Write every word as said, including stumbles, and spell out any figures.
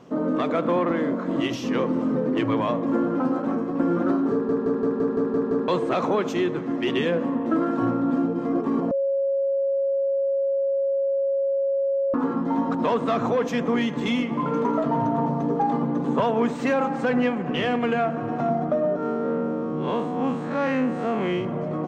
на которых еще не бывал. Кто захочет в беде, кто захочет уйти, зову сердца не внемля, но спускаемся мы